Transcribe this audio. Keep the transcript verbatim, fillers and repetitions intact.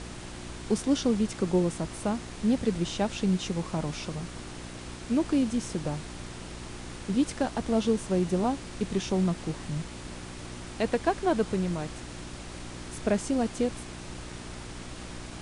Услышал Витька голос отца, не предвещавший ничего хорошего. «Ну-ка иди сюда». Витька отложил свои дела и пришел на кухню. «Это как надо понимать?» – спросил отец.